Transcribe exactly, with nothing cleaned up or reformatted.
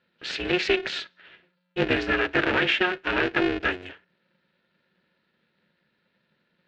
silícics i des de la terra baixa a l'alta muntanya.